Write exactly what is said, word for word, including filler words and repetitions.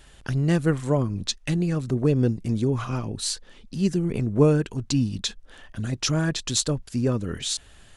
I never wronged any of the women in your house, either in word or deed, and I tried to stop the others.